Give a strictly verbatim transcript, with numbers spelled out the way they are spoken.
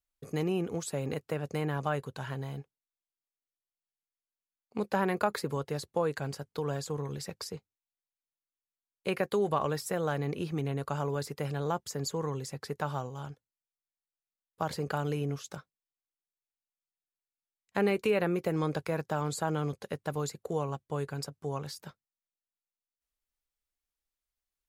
ne niin usein, etteivät ne enää vaikuta häneen. Mutta hänen kaksivuotias poikansa tulee surulliseksi. Eikä Tuuva ole sellainen ihminen, joka haluaisi tehdä lapsen surulliseksi tahallaan. Varsinkaan Liinusta. Hän ei tiedä, miten monta kertaa on sanonut, että voisi kuolla poikansa puolesta.